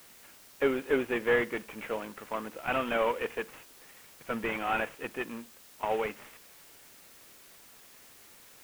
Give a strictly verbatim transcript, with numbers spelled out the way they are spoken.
it was it was a very good controlling performance. I don't know if it's, if I'm being honest, it didn't always